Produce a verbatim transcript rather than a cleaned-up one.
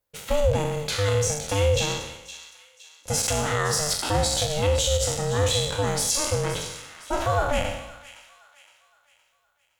Fitment times energy. The storehouse is close to the entrance of the marketplace settlement. Look over it.